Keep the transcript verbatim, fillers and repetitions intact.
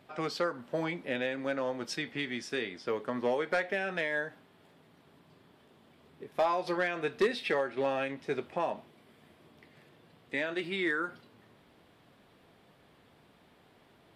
to a certain point and then went on with C P V C. So it comes all the way back down there. It follows around the discharge line to the pump. Down to here.